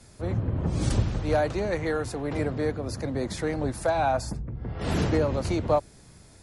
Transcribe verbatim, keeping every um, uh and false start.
The idea here is that we need a vehicle that's going to be extremely fast to be able to keep up